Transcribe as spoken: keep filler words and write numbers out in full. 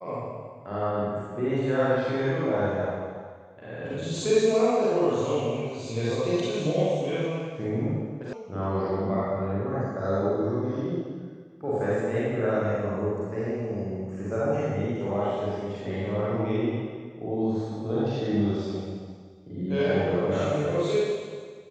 Hã. Ah, Space já cheguei a jogar já. O Eh, Dead Space não é um terrorzão muito assim, né, só tem aqueles monstros mesmo, né. sim. Mas é um Não, o jogo bacana demais, cara. Eu joguei, pô, faz tempo já, né? É um jogo que tem. Fizeram um remake, eu acho, recentemente, mas eu joguei os, os antigos, assim. E, é, pô, o jogaço. antigo, né. Pra você